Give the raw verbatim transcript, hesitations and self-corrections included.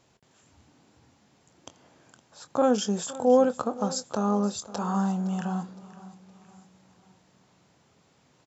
скажи сколько осталось таймера